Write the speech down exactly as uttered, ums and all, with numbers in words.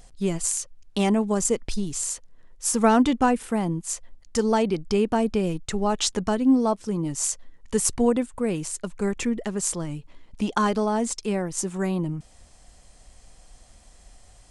Yes, Anna was at peace, surrounded by friends, delighted day by day to watch the budding loveliness, the sportive grace of Gertrude Eversley, the idolized heiress of Raynham.